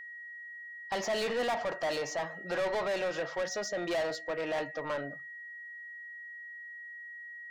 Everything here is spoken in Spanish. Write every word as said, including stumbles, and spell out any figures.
Al salir de la fortaleza, Drogo ve los refuerzos enviados por el Alto Mando.